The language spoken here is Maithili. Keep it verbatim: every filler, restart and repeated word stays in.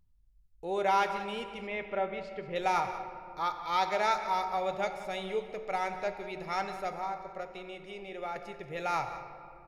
ओ राजनीतिमे प्रविष्ट भेलाह आ आगरा आ अवधक संयुक्त प्रान्तक विधानसभाक प्रतिनिधि निर्वाचित भेलाह।